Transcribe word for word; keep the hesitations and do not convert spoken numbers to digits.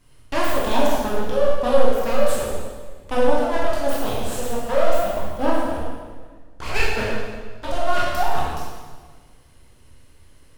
As a guest on the Big Bird Fancy, they looked up to his face as a boyfriend and girlfriend. Papa, I did not do it.